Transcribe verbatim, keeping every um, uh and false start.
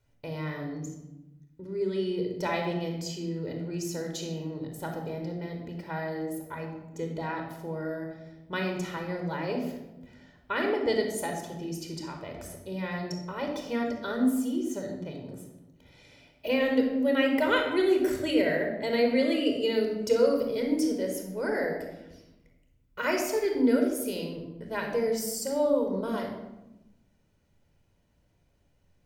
and really diving into and researching self-abandonment because I did that for my entire life. I'm a bit obsessed with these two topics, and I can't unsee certain things. And when I got really clear and I really, you know, dove into this work, I started noticing that there's so much